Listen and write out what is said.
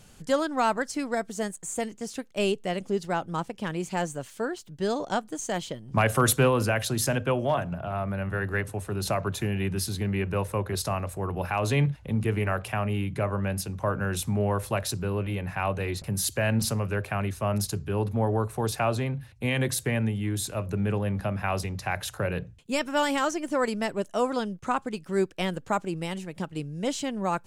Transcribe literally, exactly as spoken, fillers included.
Dylan Roberts, who represents Senate District eight, that includes Routt and Moffat counties, has the first bill of the session. My first bill is actually Senate Bill one, um, and I'm very grateful for this opportunity. This is going to be a bill focused on affordable housing and giving our county governments and partners more flexibility in how they can spend some of their county funds to build more workforce housing and expand the use of the middle-income housing tax credit. Yampa Valley Housing Authority met with Overland Property Group and the property management company Mission Rock